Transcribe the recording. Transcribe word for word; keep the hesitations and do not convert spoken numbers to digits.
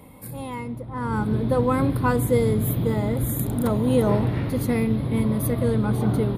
And um, the worm causes this, the wheel, to turn in a circular motion too.